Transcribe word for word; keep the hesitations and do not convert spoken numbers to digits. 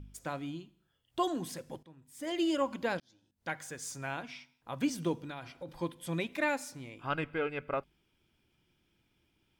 staví, tomu se potom celý rok daří. Tak se snaž a vyzdob náš obchod co nejkrásněji. Hany pilně pracuje.